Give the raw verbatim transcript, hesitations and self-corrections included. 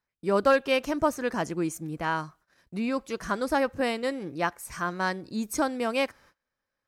여덟 개의 캠퍼스를 가지고 있습니다. 뉴욕주 간호사협회에는 약 사만 이천 명의